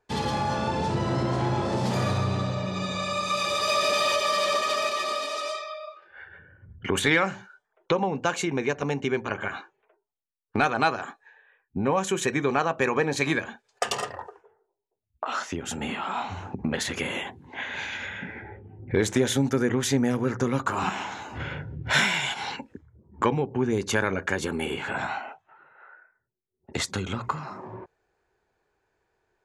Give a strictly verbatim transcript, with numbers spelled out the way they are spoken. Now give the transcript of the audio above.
Lucía, toma un taxi inmediatamente y ven para acá. Nada, nada. No ha sucedido nada, pero ven enseguida. Oh, Dios mío, me segué. Este asunto de Lucy me ha vuelto loco. ¿Cómo pude echar a la calle a mi hija? ¿Estoy loco?